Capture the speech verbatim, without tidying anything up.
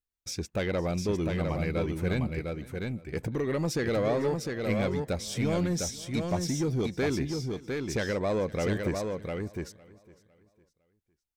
se está grabando, se está de, una grabando de una manera diferente. Este programa se ha grabado, se ha grabado en, habitaciones en habitaciones y pasillos de hoteles. Pasillos de hoteles. Se ha grabado a través, se ha grabado de, a través de